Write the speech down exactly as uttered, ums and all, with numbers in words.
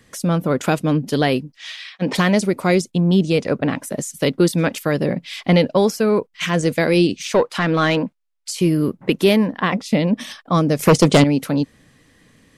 six month or twelve month delay. And Planes requires immediate open access. So it goes much further. And it also has a very short timeline to begin action on the first of January twenty twenty.